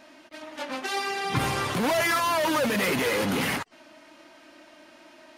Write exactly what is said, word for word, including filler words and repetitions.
Player eliminated!